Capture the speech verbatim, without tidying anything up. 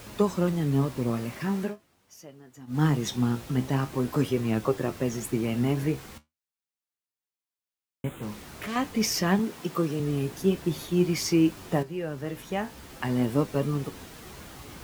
οκτώ χρόνια νεότερο Αλεχάνδρο, σε ένα τζαμάρισμα μετά από οικογενειακό τραπέζι στη Γενέβη. Κάτι σαν οικογενειακή επιχείρηση τα δύο αδέρφια, αλλά εδώ παίρνουν το